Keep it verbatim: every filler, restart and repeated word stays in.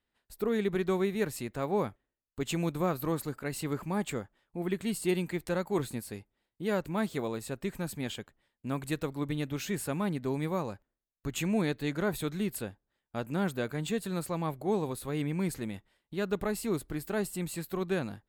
строили бредовые версии того, почему два взрослых красивых мачо увлеклись серенькой второкурсницей. Я отмахивалась от их насмешек, но где-то в глубине души сама недоумевала, почему эта игра все длится. Однажды, окончательно сломав голову своими мыслями, я допросил с пристрастием сестру Дэна,